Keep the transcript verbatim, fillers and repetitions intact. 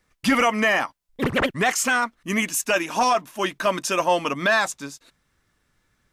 Give it up now. Next time, you need to study hard before you come into the home of the masters.